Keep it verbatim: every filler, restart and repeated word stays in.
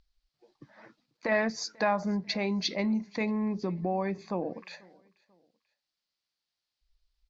This doesn't change anything the boy thought.